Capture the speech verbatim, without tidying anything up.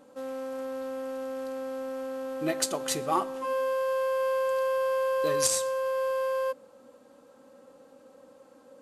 Next octave up, there's